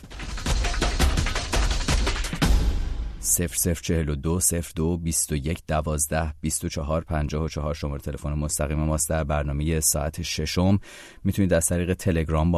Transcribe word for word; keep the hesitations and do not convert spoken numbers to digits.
صفر صفر چهل و دو صفر دو بیست و یک دوازده بیست و چهار پنجاه و چهار شماره تلفن مستقیم ماست در برنامه ساعت ششم. میتونید از طریق تلگرام با